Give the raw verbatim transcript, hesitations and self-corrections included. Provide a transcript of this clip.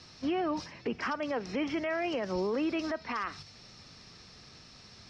You becoming a visionary and leading the pack.